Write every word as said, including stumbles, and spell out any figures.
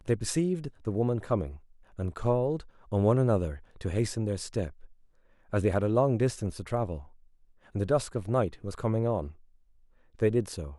They perceived the woman coming, and called on one another to hasten their step, as they had a long distance to travel, and the dusk of night was coming on. They did so.